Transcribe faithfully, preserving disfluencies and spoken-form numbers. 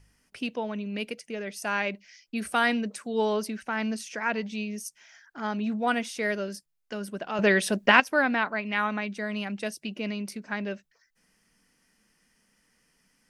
people, when you make it to the other side, you find the tools, you find the strategies, um, you want to share those those with others. So that's where I'm at right now in my journey. I'm just beginning to kind of